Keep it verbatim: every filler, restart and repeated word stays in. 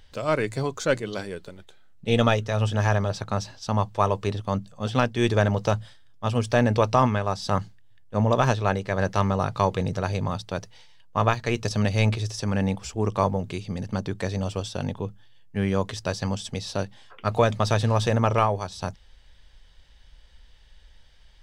Ari, kehuuko säkin lähiöitä nyt? Niin, no mä itse asun siinä Härmälässä kanssa sama palopiirissä, on, on sellainen tyytyväinen, mutta mä asun sitä ennen tuo Tammelassa, niin on mulla vähän sellainen ikävä, että Tammela ja Kaupin niitä lähimaastoja. Että mä oon vähän ehkä itse semmoinen henkisesti semmoinen niin kuin suurkaupunki-ihminen, että mä tykkäisin asua siellä niin kuin New Yorkissa tai semmoisessa, missä mä koen, että mä saisin olla se enemmän rauhassa.